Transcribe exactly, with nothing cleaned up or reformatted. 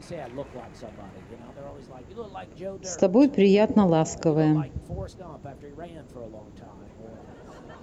С тобой приятно ласковое.